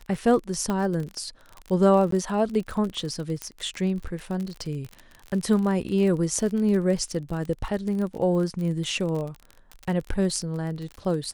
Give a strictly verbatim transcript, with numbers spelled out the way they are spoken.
I felt the silence, although I was hardly conscious of its extreme profundity, until my ear was suddenly arrested by the paddling of oars near the shore, and a person landed close